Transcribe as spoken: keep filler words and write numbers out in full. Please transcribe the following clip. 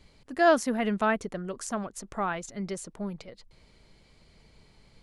The girls who had invited them looked somewhat surprised and disappointed.